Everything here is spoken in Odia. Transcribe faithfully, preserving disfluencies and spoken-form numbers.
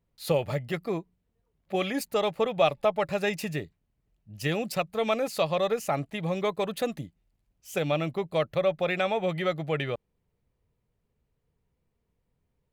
ସୌଭାଗ୍ୟକୁ, ପୋଲିସ ତରଫରୁ ବାର୍ତ୍ତା ପଠାଯାଇଛି ଯେ ଯେଉଁ ଛାତ୍ରମାନେ ସହରରେ ଶାନ୍ତି ଭଙ୍ଗ କରୁଛନ୍ତି ସେମାନଙ୍କୁ କଠୋର ପରିଣାମ ଭୋଗିବାକୁ ପଡ଼ିବ।